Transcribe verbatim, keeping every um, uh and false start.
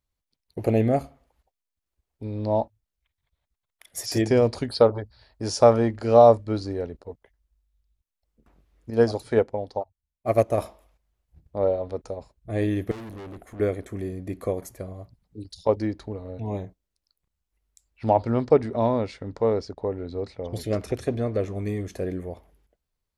Oppenheimer? Non. C'était. C'était un truc, ça avait, et ça avait grave buzzé à l'époque. Et là, ils ont refait il y a pas longtemps. Avatar. Ouais, Avatar. Ah, il est pas les couleurs et tous les décors, et cetera. Le trois D et tout, là, ouais. Ouais. Je me rappelle même pas du un, je sais même pas c'est quoi les autres, là. Je me souviens très très bien de la journée où j'étais allé le voir.